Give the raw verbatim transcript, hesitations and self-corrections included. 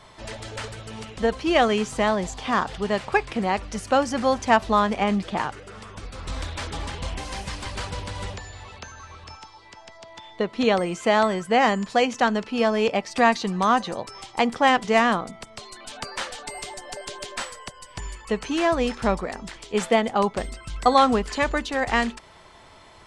The P L E cell is capped with a Quick Connect disposable Teflon end cap. The P L E cell is then placed on the P L E extraction module and clamped down. The P L E program is then opened, along with temperature and